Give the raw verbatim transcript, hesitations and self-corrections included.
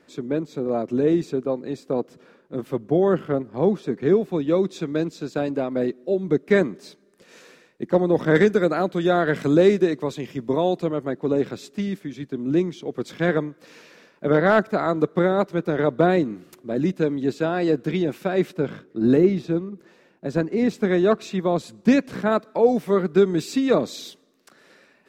Joodse mensen laat lezen, dan is dat een verborgen hoofdstuk. Heel veel Joodse mensen zijn daarmee onbekend. Ik kan me nog herinneren, een aantal jaren geleden, ik was in Gibraltar met mijn collega Steve, u ziet hem links op het scherm. En we raakten aan de praat met een rabbijn. Wij lieten hem Jesaja drieënvijftig lezen. En zijn eerste reactie was, dit gaat over de Messias.